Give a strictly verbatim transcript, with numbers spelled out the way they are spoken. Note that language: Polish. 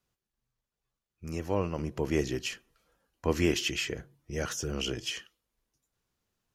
Nie wolno mi powiedzieć: powieście się, ja chcę żyć.